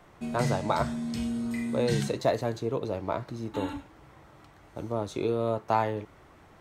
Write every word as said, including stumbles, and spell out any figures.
đang giải mã. Bây giờ sẽ chạy sang chế độ giải mã digital. Ấn vào chữ tile